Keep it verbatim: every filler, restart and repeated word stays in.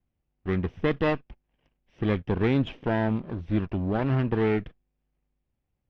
During the setup, select the range from zero to one hundred